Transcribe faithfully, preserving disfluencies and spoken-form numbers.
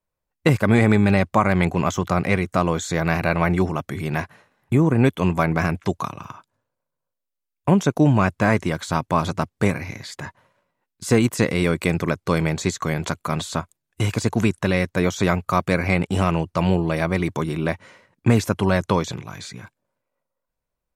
Ehkä myöhemmin menee paremmin, kun asutaan eri taloissa ja nähdään vain juhlapyhinä. Juuri nyt on vain vähän tukalaa. On se kumma, että äiti jaksaa paasata perheestä. Se itse ei oikein tule toimeen siskojensa kanssa. Ehkä se kuvittelee, että jos se jankkaa perheen ihanuutta mulle ja velipojille, meistä tulee toisenlaisia.